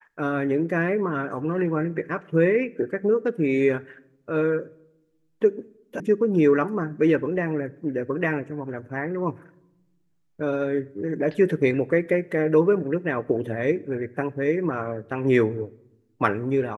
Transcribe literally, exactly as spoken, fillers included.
Ờ, những cái mà ông nói liên quan đến việc áp thuế của các nước á thì ờ, tức- chưa có nhiều lắm, mà bây giờ vẫn đang là vẫn đang là trong vòng đàm phán đúng không? Ờ, đã chưa thực hiện một cái, cái cái đối với một nước nào cụ thể về việc tăng thuế mà tăng nhiều mạnh như là